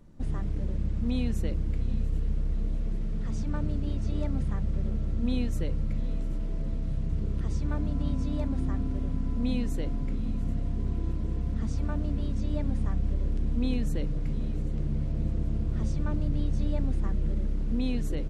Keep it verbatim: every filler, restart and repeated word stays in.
サンプル Music はしまみ ビージーエム サンプル Music はしまみ ビージーエム サンプル Music はしまみ ビージーエム サンプル Music はしまみ ビージーエム サンプル Music